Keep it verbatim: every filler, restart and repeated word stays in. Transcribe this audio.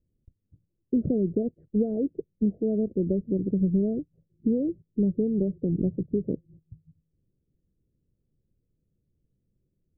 Hijo de George Wright, un jugador de béisbol profesional, Pierce nació en Boston, Massachusetts.